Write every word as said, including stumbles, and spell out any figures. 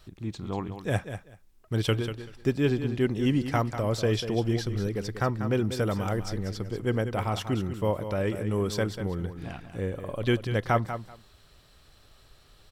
lige til dårligt. Ja, ja. Men det er, det, det, det, det, det, det er jo den evige kamp, der også er i store virksomheder, ikke? Altså kampen mellem salg og marketing, altså hvem er det, der har skylden for, at der ikke er noget salgsmålene. Ja. Øh, og det er jo den der kamp,